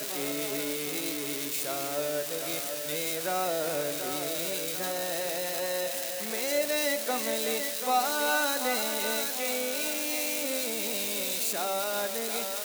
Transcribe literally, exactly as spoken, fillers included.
की शान ही निराली है, मेरे कमली वाले की शान